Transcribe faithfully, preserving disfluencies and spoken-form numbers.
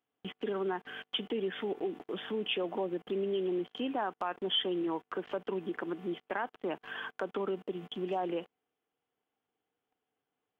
зарегистрировано четыре случая угрозы применения насилия по отношению к сотрудникам администрации, которые предъявляли